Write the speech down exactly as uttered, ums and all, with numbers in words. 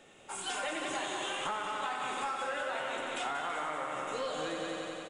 Let me tell you. Huh? Like this, my brother, like this. All right, hold on, hold on. Good.